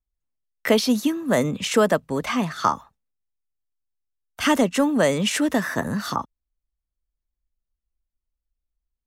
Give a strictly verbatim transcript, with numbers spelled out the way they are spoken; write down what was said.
可是英文说得不太好。他的中文说得很好。